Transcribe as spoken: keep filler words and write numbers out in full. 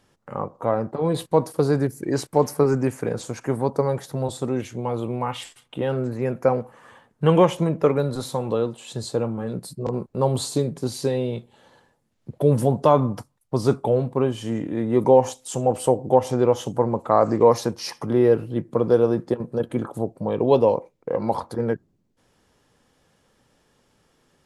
Ok, então isso pode fazer, dif- isso pode fazer diferença. Os que eu vou também costumam ser os mais, mais pequenos e então não gosto muito da organização deles, sinceramente. Não, não me sinto assim com vontade de fazer compras e, e eu gosto, sou uma pessoa que gosta de ir ao supermercado e gosta de escolher e perder ali tempo naquilo que vou comer. Eu adoro. É uma rotina.